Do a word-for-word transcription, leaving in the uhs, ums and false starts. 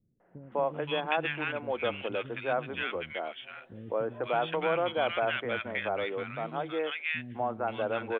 فاقد هر گونه مداخلات جوی می‌باشد. بارش برف و باران در برخی از محورهای استان‌های مازندران،